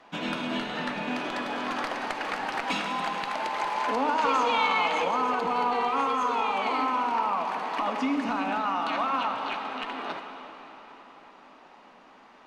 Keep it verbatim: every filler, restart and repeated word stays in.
哇！谢谢，谢谢小朋友，谢谢。哇，好精彩啊！哇！